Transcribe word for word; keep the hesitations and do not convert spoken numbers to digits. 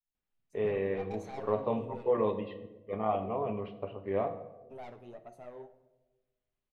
Ya ha Eh, uf, roza un pasado, poco lo disfuncional, ¿no? En nuestra sociedad. claro que ya ha pasado